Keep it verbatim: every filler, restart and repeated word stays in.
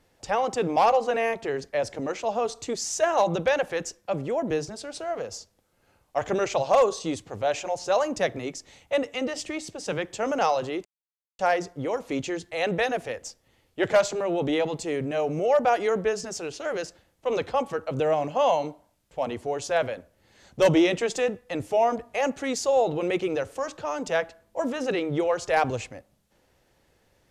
talented models and actors as commercial hosts to sell the benefits of your business or service. Our commercial hosts use professional selling techniques and industry-specific terminology to advertise your features and benefits. Your customer will be able to know more about your business or service from the comfort of their own home twenty-four seven. They'll be interested, informed, and pre-sold when making their first contact or visiting your establishment.